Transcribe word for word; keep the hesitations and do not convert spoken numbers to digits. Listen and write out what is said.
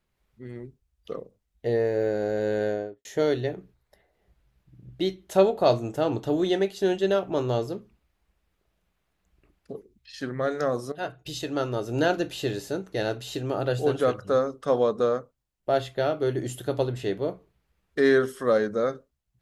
Hı hı. Tamam. Ee, şöyle bir tavuk aldın, tamam mı? Tavuğu yemek için önce ne yapman lazım? Pişirmen lazım. Ha, pişirmen lazım. Nerede pişirirsin? Genel pişirme araçlarını söyle bana. Ocakta, tavada, Başka böyle üstü kapalı bir şey bu. airfryer'da.